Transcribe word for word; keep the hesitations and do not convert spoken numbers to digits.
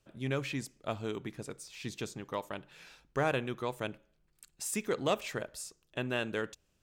You know she's a who because it's she's just a new girlfriend. Brad, a new girlfriend. Secret love trips. And then there are